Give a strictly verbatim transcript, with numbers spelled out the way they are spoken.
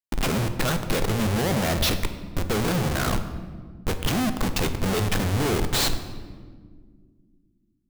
Can't get any more magic around now, but you could take them into wolves.